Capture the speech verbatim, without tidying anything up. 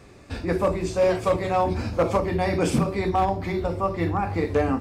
You fucking stay at fucking home. The fucking neighbors fucking moan. Keep the fucking racket down.